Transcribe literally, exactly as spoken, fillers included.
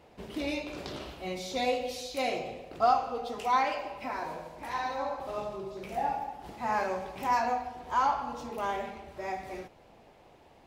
Kick and shake, shake. Up with your right, paddle, paddle. Up with your left, paddle, paddle. Out with your right, back and